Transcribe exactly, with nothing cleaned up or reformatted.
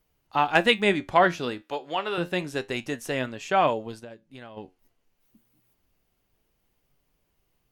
Uh, I think maybe partially, but one of the things that they did say on the show was that, you know,